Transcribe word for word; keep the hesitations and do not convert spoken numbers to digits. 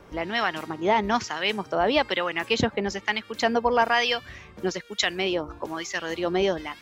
la nueva normalidad, no sabemos todavía, pero bueno, aquellos que nos están escuchando por la radio, nos escuchan medio, como dice Rodrigo, medio la